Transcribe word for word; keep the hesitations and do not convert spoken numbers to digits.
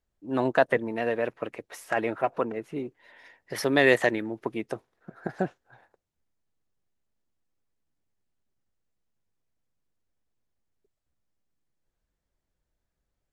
nunca terminé de ver porque pues, salió en japonés y eso me desanimó un poquito.